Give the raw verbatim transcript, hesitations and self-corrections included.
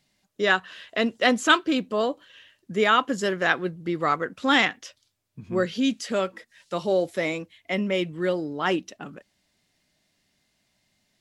Yeah. And, and some people, the opposite of that would be Robert Plant, mm-hmm. where he took the whole thing and made real light of it.